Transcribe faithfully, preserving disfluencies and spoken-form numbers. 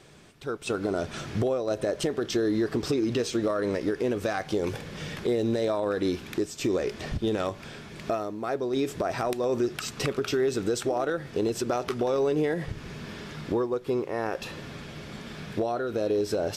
Terps are going to boil at that temperature, you're completely disregarding that you're in a vacuum and they already, it's too late, you know. Um, my belief, by how low the temperature is of this water, and it's about to boil in here, we're looking at water that is uh,